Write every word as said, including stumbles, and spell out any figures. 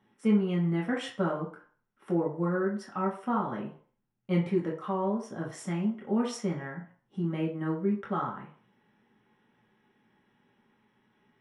Simeon never spoke, for words are folly, and to the calls of saint or sinner he made no reply.